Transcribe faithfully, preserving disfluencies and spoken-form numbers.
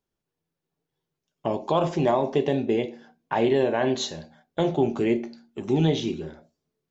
El cor final té també aire de dansa, en concret d'una giga.